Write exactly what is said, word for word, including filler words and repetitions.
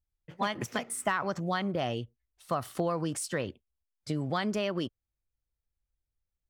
One, but start with one day for four weeks straight. Do one day a week.